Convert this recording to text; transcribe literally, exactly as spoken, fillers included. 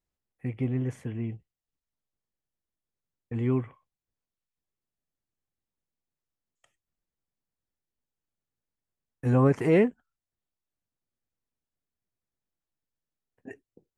الجنيه الاسترليني. اليورو. اللغات ايه؟